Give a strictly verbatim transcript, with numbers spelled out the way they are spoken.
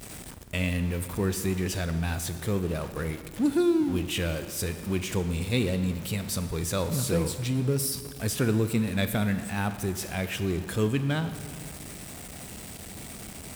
And of course, they just had a massive COVID outbreak, Woohoo! which uh, said, which told me, "Hey, I need to camp someplace else." No, so thanks, Jeebus. I started looking, and I found an app that's actually a COVID map.